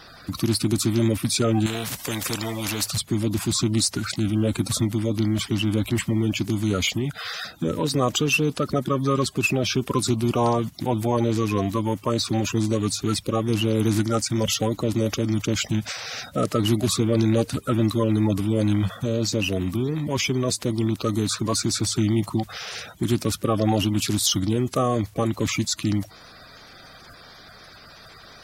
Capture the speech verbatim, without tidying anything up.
który z tego co wiem oficjalnie poinformował, że jest to z powodów osobistych. Nie wiem jakie to są powody, myślę, że w jakimś momencie to wyjaśni. Oznacza, że tak naprawdę rozpoczyna się procedura odwołania zarządu, bo państwo muszą zdawać sobie sprawę, że rezygnacja marszałka oznacza jednocześnie także głosowanie nad ewentualnym odwołaniem zarządu. osiemnastego lutego jest chyba sesja sejmiku, gdzie ta sprawa może być rozstrzygnięta. Pan Kosicki